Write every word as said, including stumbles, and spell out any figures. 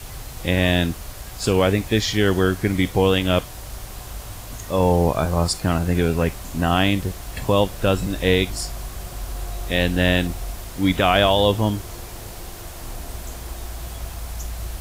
And so I think this year we're going to be boiling up, oh, I lost count. I think it was like nine to twelve dozen eggs. And then we dye all of them.